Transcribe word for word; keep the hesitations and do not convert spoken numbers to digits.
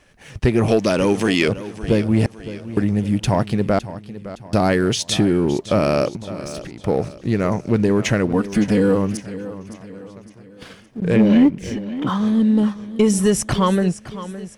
They could hold that over you. Like we have a recording of you talking about desires to uh, people, you know, when they were trying to work through their own. What? Um, is this common?